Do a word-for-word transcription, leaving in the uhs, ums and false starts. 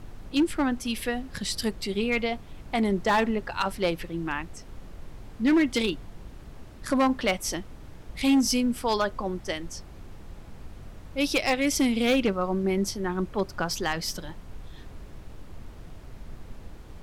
informatieve, gestructureerde en een duidelijke aflevering maakt. Nummer drie. Gewoon kletsen. Geen zinvolle content. Weet je, er is een reden waarom mensen naar een podcast luisteren.